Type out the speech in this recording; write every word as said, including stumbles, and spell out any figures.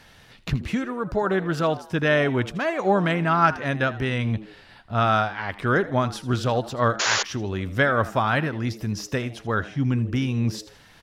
computer-reported results today, which may or may not end up being uh, accurate once results are actually verified, at least in states where human beings